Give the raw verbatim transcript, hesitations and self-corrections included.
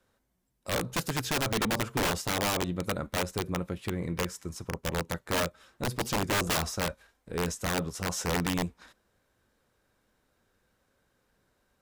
Přestože třeba ta výroba trošku zaostává, vidíme ten Empire State Manufacturing Index, ten se propadl, tak ten spotřebitel zdá se je stále docela silný.